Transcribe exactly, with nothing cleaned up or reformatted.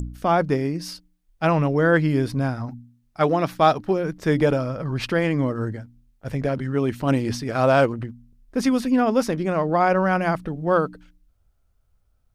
five days. I don't know where he is now. I want to fi- put, to get a, a restraining order again. I think that'd be really funny to see how that would be. Because he was, you know, listen, if you're going to ride around after work